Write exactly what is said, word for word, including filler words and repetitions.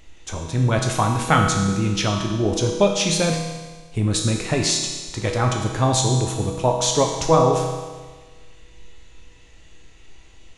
told him where to find the fountain with the enchanted water, but she said he must make haste to get out of the castle before the clock struck twelve.